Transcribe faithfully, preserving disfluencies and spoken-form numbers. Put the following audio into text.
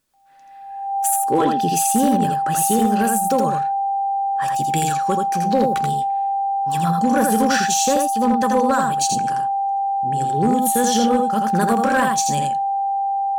В скольких семьях посеян раздор, а теперь хоть лопни, не могу разрушить счастье вам того лавочника. Милуются с женой, как новобрачные.